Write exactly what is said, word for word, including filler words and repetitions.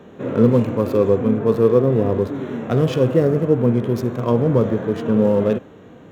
الان بانک پاس آگاد بانک پاس آگاد هم محبوس. الان شاکی از اینکه خب بانک توسعه تعاون باید بیاد پشت ما، ولی